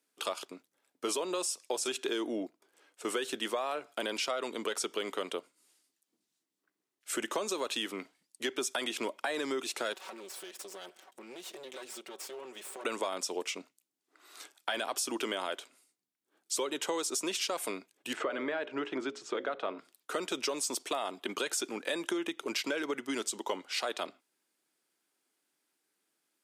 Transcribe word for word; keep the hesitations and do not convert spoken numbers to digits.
betrachten, besonders aus Sicht der E U, für welche die Wahl eine Entscheidung im Brexit bringen könnte. Für die Konservativen gibt es eigentlich nur eine Möglichkeit, handlungsfähig zu sein und nicht in die gleiche Situation wie vor den Wahlen zu rutschen. Eine absolute Mehrheit. Sollten die Tories es nicht schaffen, die für eine Mehrheit nötigen Sitze zu ergattern, könnte Johnsons Plan, den Brexit nun endgültig und schnell über die Bühne zu bekommen, scheitern.